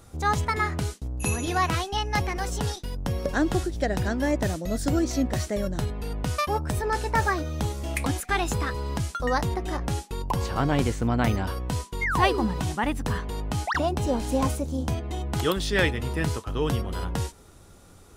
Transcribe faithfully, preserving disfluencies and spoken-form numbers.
調子だな。森は来年の楽しみ。暗黒期から考えたらものすごい進化したよな。ホークス負けたばい。お疲れした。終わったか。しゃあないで済まないな。最後まで粘れずか。ベンチを強すぎ。よん試合でにてんとかどうにもならん。